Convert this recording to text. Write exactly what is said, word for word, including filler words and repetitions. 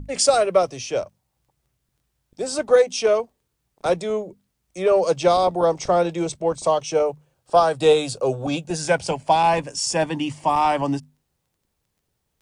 excited about this show. This is a great show. I do, you know, a job where I'm trying to do a sports talk show five days a week. This is episode five seventy-five on this.